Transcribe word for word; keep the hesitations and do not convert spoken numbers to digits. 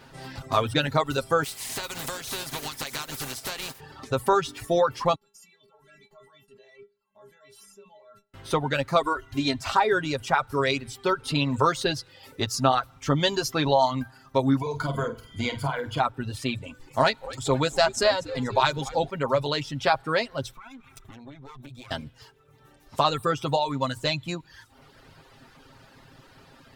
I was going to cover the first seven verses, but once I got into the study, the first four trumpet seals that we're going to be covering today are very similar. So we're going to cover the entirety of chapter eight. It's thirteen verses. It's not tremendously long, but we will cover the entire chapter this evening. All right? So with that said, and your Bible's open to Revelation chapter eight, let's pray, and we will begin. Father, first of all, we want to thank you